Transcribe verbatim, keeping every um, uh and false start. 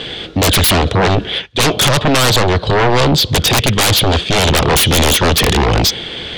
much is so important. Don't compromise on your core ones, but take advice from the field about what should be those rotating ones.